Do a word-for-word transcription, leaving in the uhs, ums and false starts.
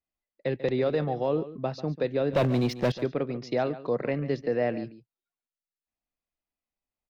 El període mogol va ser un període d'administració provincial corrent des de Delhi.